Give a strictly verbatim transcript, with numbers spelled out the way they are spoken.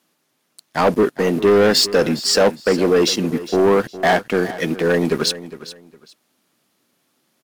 Albert Bandura studied self-regulation before, after, and during the response.